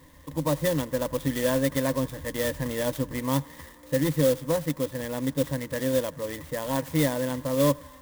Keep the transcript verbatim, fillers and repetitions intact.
Preocupación ante la posibilidad de que la Consejería de Sanidad suprima servicios básicos en el ámbito sanitario de la provincia. García ha adelantado